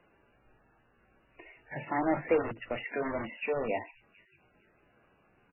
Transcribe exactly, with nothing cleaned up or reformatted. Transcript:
Her final foods were school in Australia.